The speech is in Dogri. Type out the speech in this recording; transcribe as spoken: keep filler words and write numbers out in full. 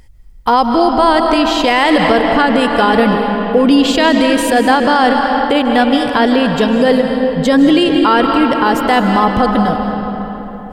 आबोब्हा ते शैल बरखा दे कारण ओडिशा दे सदाब्हार ते नमीं आह्‌ले जंगल जंगली आर्किड आस्तै माफक न।